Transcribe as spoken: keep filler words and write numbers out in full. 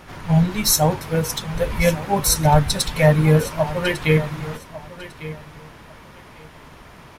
Only Southwest, the airport's largest carrier, operated.